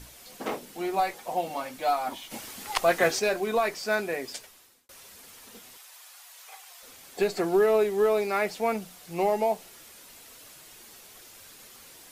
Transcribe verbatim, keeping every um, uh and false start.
We like, oh my gosh. Like I said, we like Sundays. Just a really, really nice one. Normal.